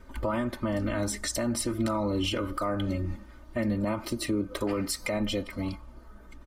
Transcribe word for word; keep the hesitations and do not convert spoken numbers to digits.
Plantman has extensive knowledge of gardening and an aptitude towards gadgetry.